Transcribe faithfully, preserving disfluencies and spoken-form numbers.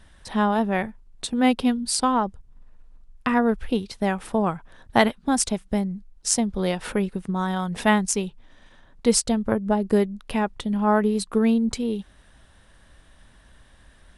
however, to make him sob. I repeat, therefore, that it must have been simply a freak of my own fancy, distempered by good Captain Hardy's green tea.